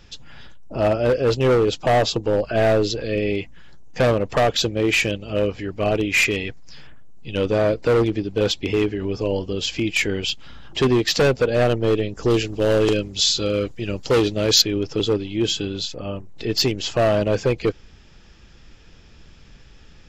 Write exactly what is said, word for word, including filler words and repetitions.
uh, as nearly as possible as a kind of an approximation of your body shape. You know, that that'll give you the best behavior with all of those features. To the extent that animating collision volumes, uh, you know, plays nicely with those other uses, um, it seems fine. I think if